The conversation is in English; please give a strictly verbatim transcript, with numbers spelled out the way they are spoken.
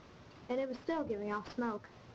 and it was still giving off smoke.